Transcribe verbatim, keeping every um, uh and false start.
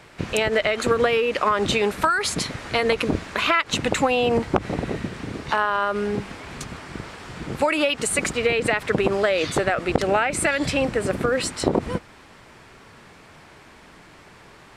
And the eggs were laid on June first, and they can hatch between um, forty-eight to sixty days after being laid. So that would be July seventeenth is the first